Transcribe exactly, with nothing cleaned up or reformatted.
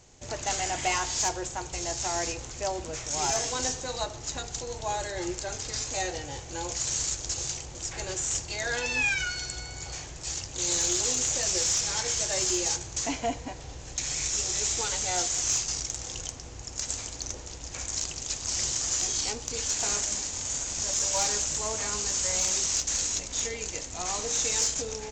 Put them in a bathtub or something that's already filled with water. You don't want to fill up a tub full of water and dunk your cat in it. No. It's going to scare them. And Lee says it's not a good idea. You just want to have an empty cup. Let the water flow down the drain. Make sure you get all the shampoo